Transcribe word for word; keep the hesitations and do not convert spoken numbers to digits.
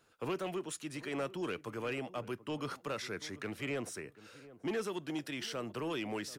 В этом выпуске «Дикой натуры» поговорим об итогах прошедшей конференции. Меня зовут Дмитрий Шандро, и мой